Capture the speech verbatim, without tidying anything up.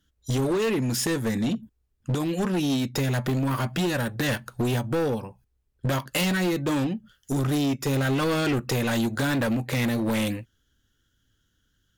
Yoweri Museveni dong uri tela pi mwaka piero adek wi aboro dok en aye dong uri tela loyo lutela Uganda mukene weng.